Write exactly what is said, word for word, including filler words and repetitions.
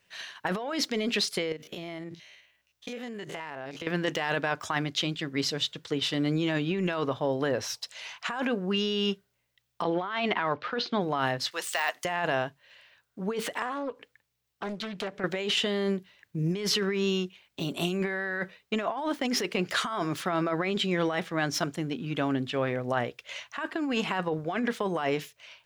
I've always been interested in, given the data, given the data about climate change and resource depletion, and you know, you know the whole list, how do we align our personal lives with that data without undue deprivation, misery, and anger, you know, all the things that can come from arranging your life around something that you don't enjoy or like? How can we have a wonderful life